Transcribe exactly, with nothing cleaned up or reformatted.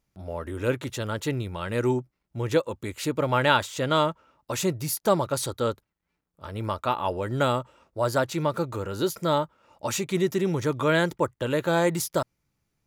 Modular किचनाचें निमाणें रूप म्हज्या अपेक्षेप्रमाणें आसचेंना अशें दिसता म्हाका सतत, आनी म्हाका आवडना वा जाची म्हाका गरजच ना अशें कितें तरी म्हज्या गळ्यांत पडटलें काय दिसता.